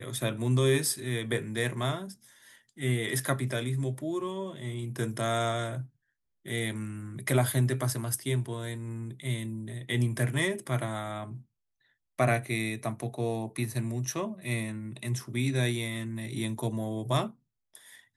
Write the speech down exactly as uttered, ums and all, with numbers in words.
O sea, el mundo es eh, vender más, eh, es capitalismo puro, e intentar em, que la gente pase más tiempo en, en, en Internet para, para que tampoco piensen mucho en, en su vida y en, y en cómo va.